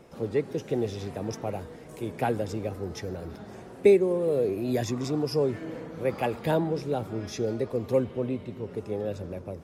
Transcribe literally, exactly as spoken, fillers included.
Proyectos que necesitamos para que Caldas siga funcionando. Pero, y así lo hicimos hoy, recalcamos la función de control político que tiene la Asamblea Departamental.